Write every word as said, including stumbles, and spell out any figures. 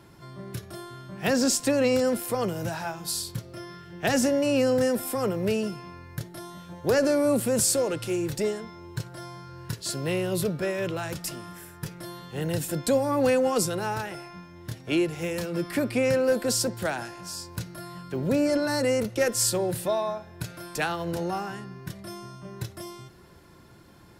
As I stood in front of the house, as I kneeled in front of me, where the roof had sort of caved in, some nails were bared like teeth. And if the doorway was an eye, it held a crooked look of surprise that we had let it get so far down the line.